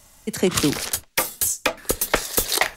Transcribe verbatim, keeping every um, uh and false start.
C'est très tôt.